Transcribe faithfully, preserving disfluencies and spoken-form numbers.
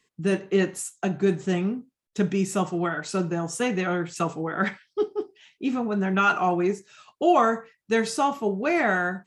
that it's a good thing to be self-aware. So they'll say they're self-aware, even when they're not always, or they're self-aware